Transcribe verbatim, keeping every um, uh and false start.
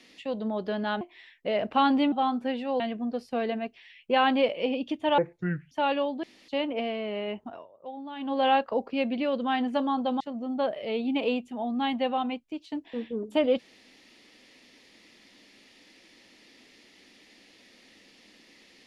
yaşıyordum o dönem. E, pandemi avantajı oldu. Yani bunu da söylemek. Yani e, iki taraf iptal olduğu için e, online olarak okuyabiliyordum. Aynı zamanda açıldığında e, yine eğitim online devam ettiği için Hı hı. tele